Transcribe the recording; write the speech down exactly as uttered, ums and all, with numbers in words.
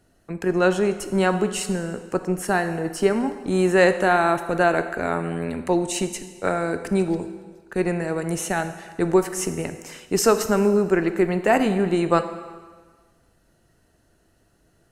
предложить необычную потенциальную тему и за это в подарок э, получить э, книгу Карины Аванесян «Любовь к себе». И, собственно, мы выбрали комментарий Юлии Ивановны.